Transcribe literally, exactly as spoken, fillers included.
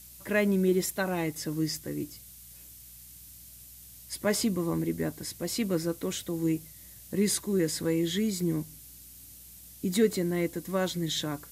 по крайней мере, старается выставить. Спасибо вам, ребята, спасибо за то, что вы, рискуя своей жизнью, идете на этот важный шаг.